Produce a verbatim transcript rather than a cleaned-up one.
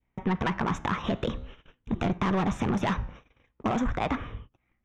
välttämättä vaikka vastaa heti, että yrittää luoda semmoisia olosuhteita.